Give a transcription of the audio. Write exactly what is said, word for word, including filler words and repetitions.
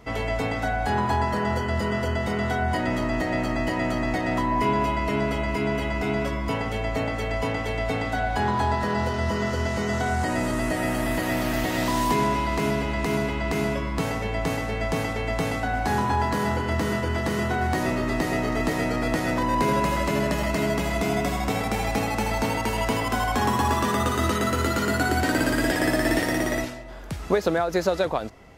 为什么要介绍这款